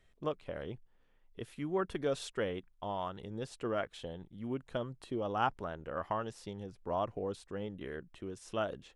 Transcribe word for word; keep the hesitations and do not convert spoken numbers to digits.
Look, Harry, if you were to go straight on in this direction, you would come to a Laplander harnessing his broad-horsed reindeer to his sledge.